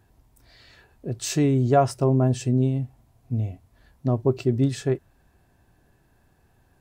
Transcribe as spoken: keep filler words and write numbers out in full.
Чи я став менше? Ні. Ні. Навпаки, більше.